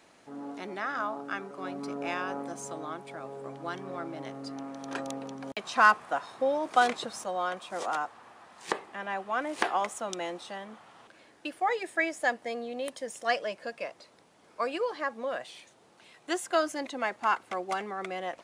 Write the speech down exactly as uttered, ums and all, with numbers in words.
And now I'm going to add the cilantro for one more minute. I chopped the whole bunch of cilantro up, and I wanted to also mention, before you freeze something, you need to slightly cook it, or you will have mush. This goes into my pot for one more minute